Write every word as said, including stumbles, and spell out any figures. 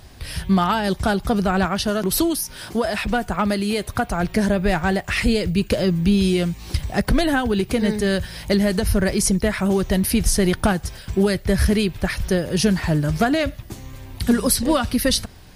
مع إلقاء القبض على عشرات لصوص وإحباط عمليات قطع الكهرباء على أحياء بأكملها، واللي كانت م. الهدف الرئيسي متاعها هو تنفيذ سرقات وتخريب تحت جنح الظلام. الأسبوع كيفاش